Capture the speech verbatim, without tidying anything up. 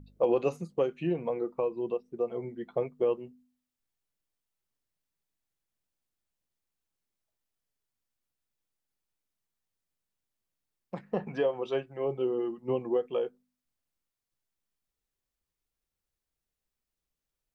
Aber das ist bei vielen Mangaka so, dass die dann irgendwie krank werden. Die haben wahrscheinlich nur eine, nur ein Work-Life.